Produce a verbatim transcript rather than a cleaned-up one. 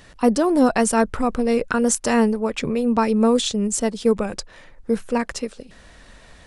I don't know as I properly understand what you mean by emotion, said Hubert, reflectively.